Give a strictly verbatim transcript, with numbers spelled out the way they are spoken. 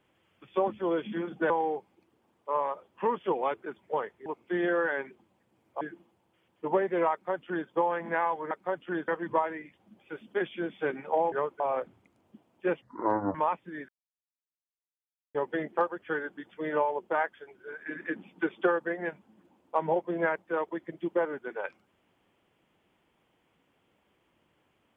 the social issues that are uh, crucial at this point. With fear and uh, the way that our country is going now, with our country is everybody suspicious and all, you know, uh, just animosity, you know, being perpetrated between all the factions. It, it's disturbing, and I'm hoping that uh, we can do better than that.